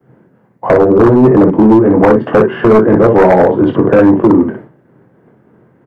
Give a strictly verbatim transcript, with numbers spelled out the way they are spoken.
while a woman in a blue and white striped shirt and overalls is preparing food.